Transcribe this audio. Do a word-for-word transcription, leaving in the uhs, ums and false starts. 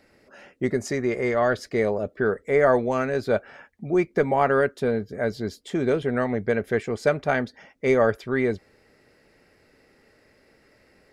You can see the A R scale up here. A R one is a weak to moderate, uh, as is two. Those are normally beneficial. Sometimes A R three is